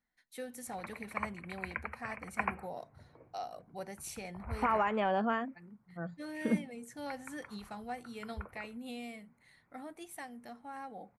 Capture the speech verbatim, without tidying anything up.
就至少我就可以放在里面，我也不怕等下如果呃我的钱会花完了的话，嗯，对，没错，就是以防万一的那种概念。然后第三的话，我